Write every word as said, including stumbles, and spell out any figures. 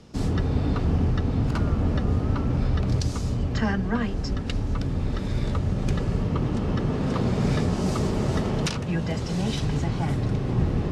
Turn right. Your destination is ahead.